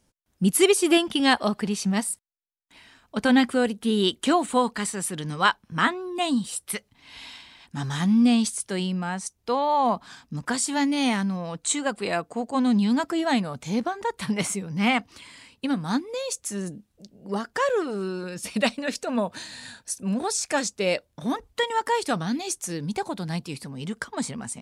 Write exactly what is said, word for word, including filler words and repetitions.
三菱電機がお送りします。大人クオリティ、今日フォーカスするのは万年筆。まあ、万年筆と言いますと、昔はね、あの中学や高校の入学祝いの定番だったんですよね。今万年筆分かる世代の人も、もしかして本当に若い人は万年筆見たことないという人もいるかもしれません。